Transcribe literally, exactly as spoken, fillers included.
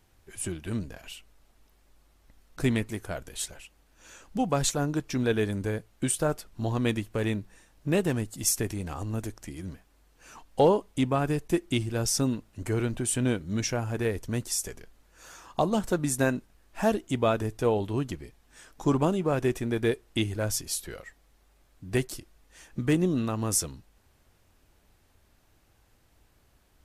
üzüldüm der. Kıymetli kardeşler, bu başlangıç cümlelerinde Üstad Muhammed İkbal'in ne demek istediğini anladık değil mi? O, ibadette ihlasın görüntüsünü müşahede etmek istedi. Allah da bizden her ibadette olduğu gibi, kurban ibadetinde de ihlas istiyor. De ki, benim namazım,